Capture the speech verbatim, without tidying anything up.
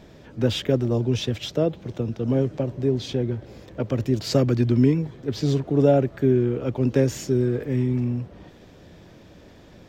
da chegada de alguns chefes de Estado, portanto a maior parte deles chega a partir de sábado e domingo. É preciso recordar que acontece em